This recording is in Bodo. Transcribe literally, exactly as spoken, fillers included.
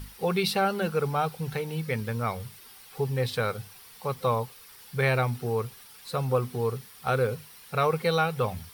ओडिशा नोगोरमा खुंथायनि बेन्दोंआव भुबनेश्वर, कटक, बेरहामपुर, सम्बलपुर आरो राउरकेला दं।